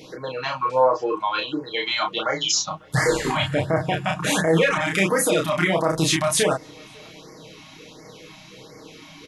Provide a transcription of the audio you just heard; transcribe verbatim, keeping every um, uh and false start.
per me non è una nuova forma, ma è l'unica che io abbia mai visto. È vero, perché questa è la tua prima partecipazione.